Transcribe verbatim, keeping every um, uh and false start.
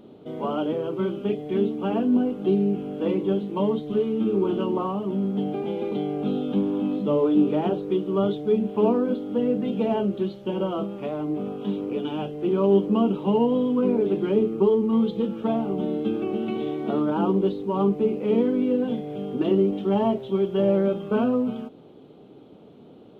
Whatever Victor's plan might be, they just mostly went along. So in Gaspy's lush green forest they began to set up camp, in at the old mud hole where the great bull moose did frown. Around the swampy area many tracks were thereabout,